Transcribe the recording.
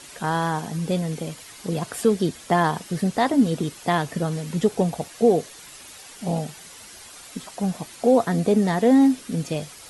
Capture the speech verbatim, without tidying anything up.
안 되는데 뭐 약속이 있다, 무슨 다른 일이 있다 그러면 무조건 걷고 어 무조건 걷고 안 된 날은 이제